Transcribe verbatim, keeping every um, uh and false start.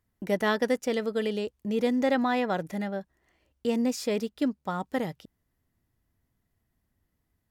ഗതാഗതച്ചെലവുകളിലെ നിരന്തരമായ വർദ്ധനവ് എന്നെ ശരിക്കും പാപ്പരാക്കി.